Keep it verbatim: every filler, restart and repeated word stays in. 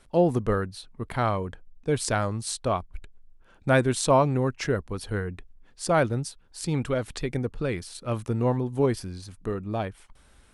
All the birds were cowed. Their sounds stopped. Neither song nor chirp was heard. Silence seemed to have taken the place of the normal voices of bird life.